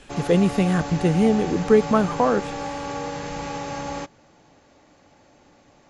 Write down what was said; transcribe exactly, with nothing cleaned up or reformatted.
If anything happened to him, it would break my heart.